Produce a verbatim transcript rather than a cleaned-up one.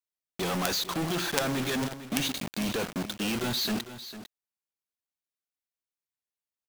Ihre meist kugelförmigen, nicht gegliederten Triebe sind